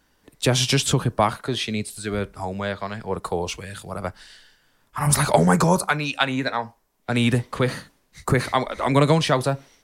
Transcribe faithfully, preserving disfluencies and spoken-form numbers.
Jess just took it back because she needs to do a homework on it or a coursework or whatever. And I was like, oh my God, I need I need it now. I need it. Quick. Quick. I'm, I'm going to go and shout her.